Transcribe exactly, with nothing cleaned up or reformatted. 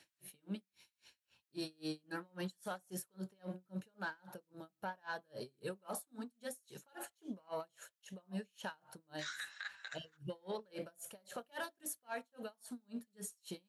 filme. E normalmente eu só assisto quando tem algum campeonato, alguma parada. Eu gosto muito de assistir, fora futebol, acho futebol meio chato, mas é, vôlei, basquete, qualquer outro esporte eu gosto muito de assistir.